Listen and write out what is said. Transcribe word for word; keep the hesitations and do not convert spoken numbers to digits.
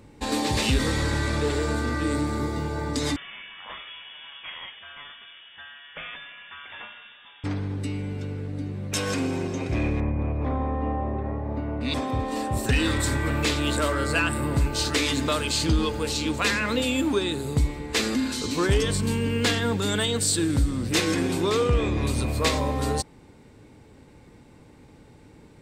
But it shook when she finally will. Pressing now but answered, here was the promise.